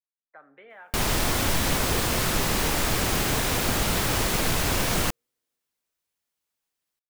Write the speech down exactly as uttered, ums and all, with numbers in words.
També ha...